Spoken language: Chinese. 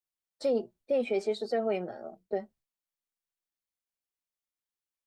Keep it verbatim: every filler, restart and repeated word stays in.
这这一学期是最后一门了，对。